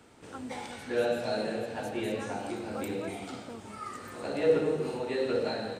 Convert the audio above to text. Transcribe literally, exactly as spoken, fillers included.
dengan keadaan hati yang sakit, hati yang bingung. Maka dia kemudian bertanya,